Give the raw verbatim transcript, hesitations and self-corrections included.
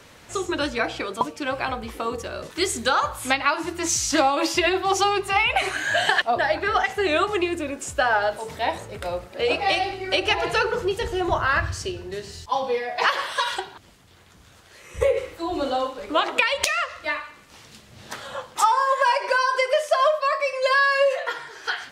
Tot met dat jasje, want dat had ik toen ook aan op die foto. Dus dat. Mijn outfit is zo simpel zo meteen. Oh. Nou, ik ben wel echt heel benieuwd hoe dit staat. Oprecht? Ik ook. Ik, okay, ik, ik heb het ook nog niet echt helemaal aangezien, dus... Alweer. Ik voel me lopen. Ik Mag ik kijken? Ja. Oh my god, dit is zo fucking leuk!